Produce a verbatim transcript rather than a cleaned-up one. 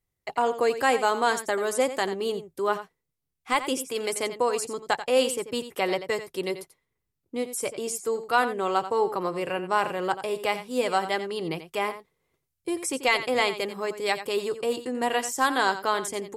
alkoi kaivaa maasta Rosettan minttua. Hätistimme sen pois, mutta ei se pitkälle pötkinyt. Nyt se istuu kannolla Poukamovirran varrella eikä hievahda minnekään. Yksikään eläintenhoitajakeiju ei ymmärrä sanaakaan sen